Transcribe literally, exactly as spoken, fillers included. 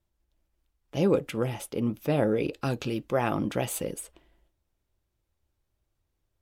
They were dressed in very ugly brown dresses.